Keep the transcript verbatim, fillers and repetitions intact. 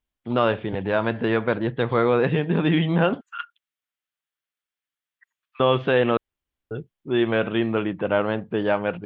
No, definitivamente yo perdí este juego de, de adivinanza. No sé, no sé. Sí, me rindo, literalmente ya me rindo.